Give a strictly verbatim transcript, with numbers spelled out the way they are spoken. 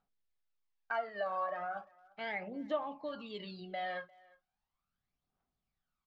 Allora, è un gioco di rime.